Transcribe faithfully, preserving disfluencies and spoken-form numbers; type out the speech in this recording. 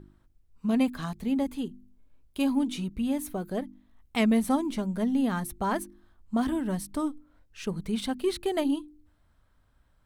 મને ખાતરી નથી કે હું જી. પી. એસ. વગર એમેઝોન જંગલની આસપાસ મારો રસ્તો શોધી શકીશ કે નહીં.